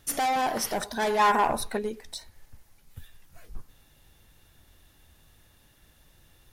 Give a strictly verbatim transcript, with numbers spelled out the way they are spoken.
Die Lebensdauer ist auf drei Jahre ausgelegt.